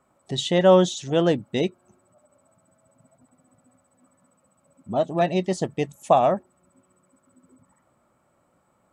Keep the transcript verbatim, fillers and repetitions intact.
The shadow is really big, but when it is a bit far,